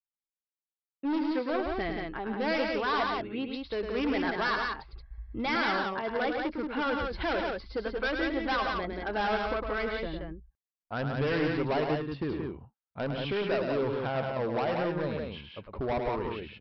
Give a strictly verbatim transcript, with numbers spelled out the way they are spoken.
Mister Wilson, I'm very glad we reached the agreement at last. Now, I'd like to propose a toast to the further development of our corporation. I'm very delighted too. I'm sure that we'll have a wider range of cooperation.